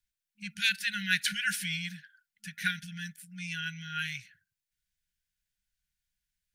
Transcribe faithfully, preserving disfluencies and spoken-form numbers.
he popped in on my Twitter feed to compliment me on my